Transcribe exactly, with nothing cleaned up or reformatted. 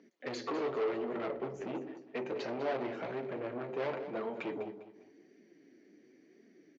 Eskolako gailurra utzi eta txangoari jarraipena ematea dagokigu.